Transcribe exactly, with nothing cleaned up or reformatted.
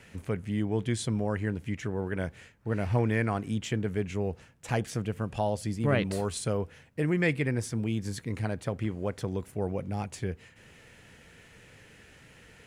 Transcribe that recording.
foot view. We'll do some more here in the future where we're gonna we're gonna hone in on each individual types of different policies, even right. more so. And we may get into some weeds and can kind of tell people what to look for, what not to.